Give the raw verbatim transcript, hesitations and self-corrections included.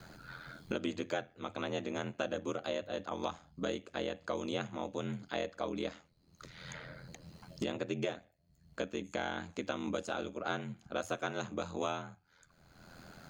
Lebih dekat maknanya dengan tadabbur ayat-ayat Allah, baik ayat kauniyah maupun ayat kauliyah. Yang ketiga, ketika kita membaca Al-Quran, rasakanlah bahwa